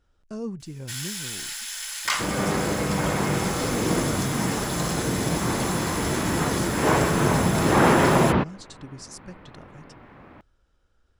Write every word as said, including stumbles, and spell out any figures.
Oh dear, no. Much to be suspected of it.